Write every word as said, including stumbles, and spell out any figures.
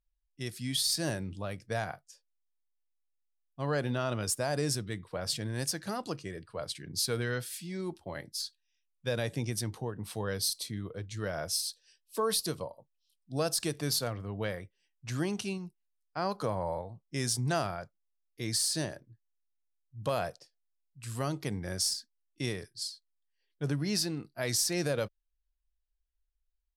if you sin like that? All right, Anonymous, that is a big question, and it's a complicated question. So there are a few points that I think it's important for us to address. First of all, let's get this out of the way. Drinking alcohol is not a sin, but drunkenness is. Now, the reason I say that up